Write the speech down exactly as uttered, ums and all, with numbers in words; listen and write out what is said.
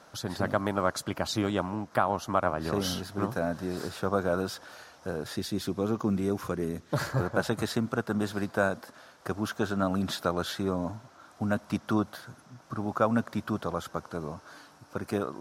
sense sí. cap mena d'explicació i amb un caos meravellós. Sí, és veritat, no? I això a vegades... Uh, sí, sí, suposo que un dia ho faré. El que passa que sempre també és veritat que busques en la instal·lació una actitud, provocar una actitud a l'espectador. Perquè